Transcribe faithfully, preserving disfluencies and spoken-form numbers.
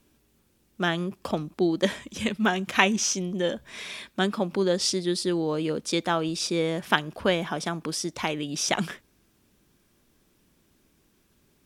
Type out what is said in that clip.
蛮恐怖的，也蛮开心的。蛮恐怖的是，就是我有接到一些反馈，好像不是太理想。